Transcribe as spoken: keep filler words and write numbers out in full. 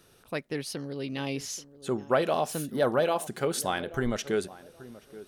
Like there's some really nice. So right off, some, yeah, right off the coastline, it pretty much goes.